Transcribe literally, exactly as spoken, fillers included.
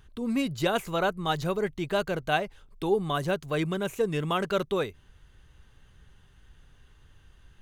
तुम्ही ज्या स्वरात माझ्यावर टीका करताय तो माझ्यात वैमनस्य निर्माण करतोय.